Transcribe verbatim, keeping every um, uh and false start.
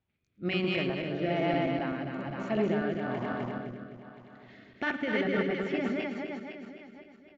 mentre la tragella saliranno. Parte della profezia